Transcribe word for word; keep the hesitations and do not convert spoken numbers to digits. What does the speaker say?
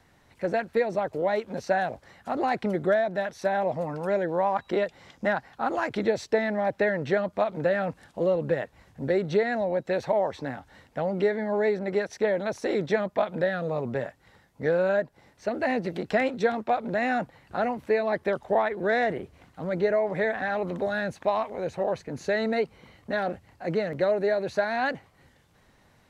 because that feels like weight in the saddle. I'd like him to grab that saddle horn, really rock it. Now, I'd like you to just stand right there and jump up and down a little bit. And be gentle with this horse now. Don't give him a reason to get scared. Let's see you jump up and down a little bit. Good. Sometimes if you can't jump up and down, I don't feel like they're quite ready. I'm gonna get over here out of the blind spot where this horse can see me. Now, again, go to the other side.